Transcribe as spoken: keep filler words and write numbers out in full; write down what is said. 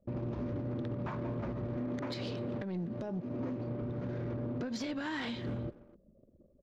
Gee, I mean, Bub. Bub, say bye.